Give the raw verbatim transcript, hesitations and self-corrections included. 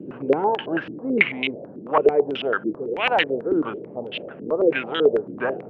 not receiving what I deserve, because what I deserve is punishment. What I deserve is death.